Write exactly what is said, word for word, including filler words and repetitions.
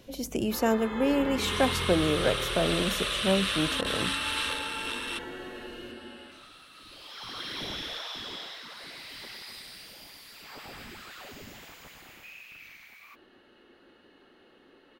I noticed that you sounded really stressed when you were explaining the situation to them.